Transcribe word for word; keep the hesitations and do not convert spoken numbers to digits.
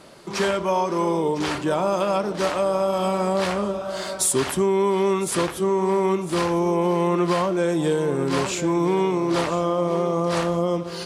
که بارو میگردم ستون ستون دنباله نشونم